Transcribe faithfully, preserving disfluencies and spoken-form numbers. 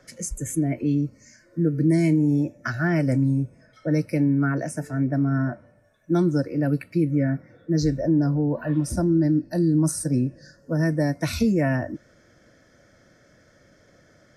استثنائي لبناني عالمي، ولكن مع الأسف عندما ننظر إلى ويكيبيديا نجد أنه المصمم المصري، وهذا تحية